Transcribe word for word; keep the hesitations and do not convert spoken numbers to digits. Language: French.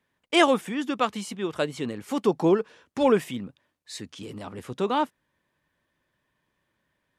et refuse de participer au traditionnel photocall pour le film, ce qui énerve les photographes.